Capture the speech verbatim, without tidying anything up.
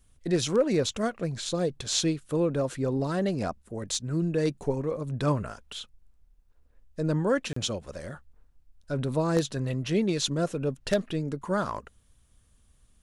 It is really a startling sight to see Philadelphia lining up for its noonday quota of donuts. And the merchants over there have devised an ingenious method of tempting the crowd.